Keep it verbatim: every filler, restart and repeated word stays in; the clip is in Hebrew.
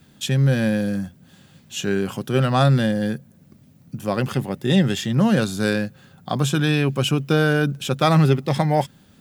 אנשים שחותרים למען דברים חברתיים ושינוי, אז אבא שלי הוא פשוט שתה לנו את זה בתוך המוח.